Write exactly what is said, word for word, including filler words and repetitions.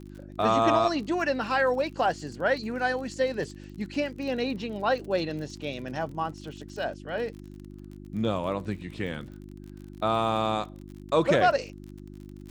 Because you can uh, only do it in the higher weight classes, right? You and I always say this. You can't be an aging lightweight in this game and have monster success, right? No, I don't think you can. Uh, okay. What about it?